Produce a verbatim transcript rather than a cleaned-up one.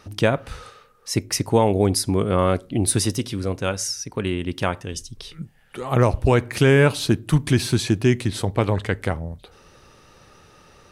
Cap, c'est, c'est quoi en gros une, une société qui vous intéresse? C'est quoi les, les caractéristiques? Alors pour être clair, c'est toutes les sociétés qui ne sont pas dans le C A C quarante.